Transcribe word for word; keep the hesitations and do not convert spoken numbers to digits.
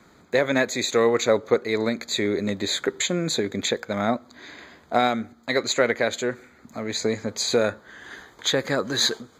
They have an Etsy store, which I'll put a link to in the description, so you can check them out. Um, I got the Stratocaster, obviously. Let's uh, check out this